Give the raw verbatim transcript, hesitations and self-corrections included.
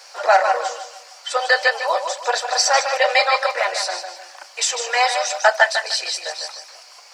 Parlos. Són detinguts per expressar lliurement el que pensen i sotmesos a atacs feixistes.